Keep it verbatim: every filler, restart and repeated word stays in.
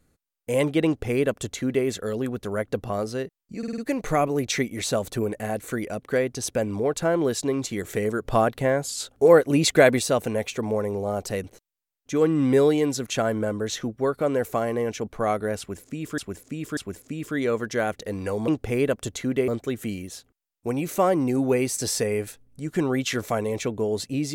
and getting paid up to two days early with direct deposit, you, you can probably treat yourself to an ad-free upgrade to spend more time listening to your favorite podcasts, or at least grab yourself an extra morning latte. Join millions of Chime members who work on their financial progress with fee-free, with fee-free, with fee-free overdraft and no money paid up to two-day monthly fees. When you find new ways to save, you can reach your financial goals easier.